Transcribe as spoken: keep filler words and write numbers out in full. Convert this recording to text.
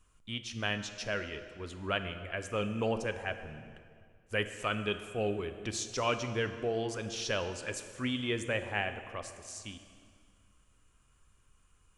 Each man's chariot was running as though naught had happened. They thundered forward, discharging their balls and shells as freely as they had across the sea.